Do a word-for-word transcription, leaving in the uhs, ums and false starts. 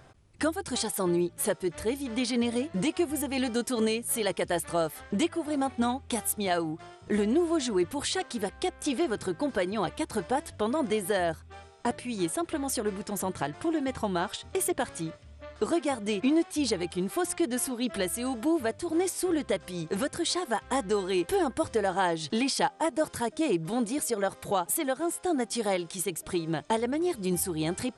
Quand votre chat s'ennuie, ça peut très vite dégénérer. Dès que vous avez le dos tourné, c'est la catastrophe. Découvrez maintenant Cats Meow, le nouveau jouet pour chat qui va captiver votre compagnon à quatre pattes pendant des heures. Appuyez simplement sur le bouton central pour le mettre en marche et c'est parti. Regardez, une tige avec une fausse queue de souris placée au bout va tourner sous le tapis. Votre chat va adorer, peu importe leur âge. Les chats adorent traquer et bondir sur leur proie. C'est leur instinct naturel qui s'exprime. À la manière d'une souris intrépide,